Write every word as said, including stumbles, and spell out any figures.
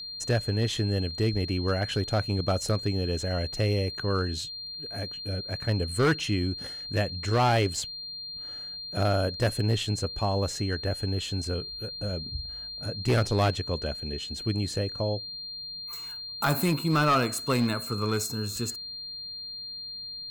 definition then of dignity, we're actually talking about something that is aretaic, or is a, a kind of virtue that drives uh, definitions of policy or definitions of uh, uh, deontological definitions. Wouldn't you say, Cole? I think you might ought to explain that for the listeners. Just